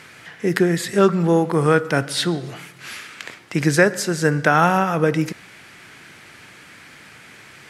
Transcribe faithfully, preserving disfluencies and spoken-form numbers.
irgendwo gehört dazu. Die Gesetze sind da, aber die